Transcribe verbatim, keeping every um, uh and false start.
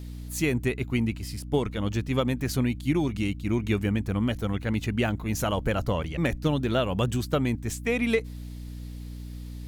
paziente e quindi che si sporcano oggettivamente sono i chirurghi, e i chirurghi ovviamente non mettono il camice bianco in sala operatoria, mettono della roba giustamente sterile